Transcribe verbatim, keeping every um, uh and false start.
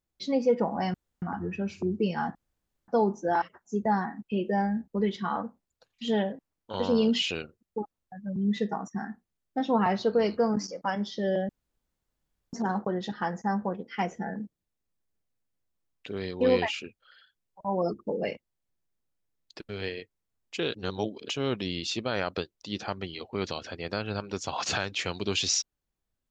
是那些种类嘛，比如说薯饼啊、豆子啊、鸡蛋、培根、火腿肠，就是就是嗯，英式是，那种英式早餐。但是我还是会更喜欢吃中餐或者是韩餐或者泰餐，对，因为我感我也是。觉我的口味。对，这那么我这里西班牙本地他们也会有早餐店，但是他们的早餐全部都是西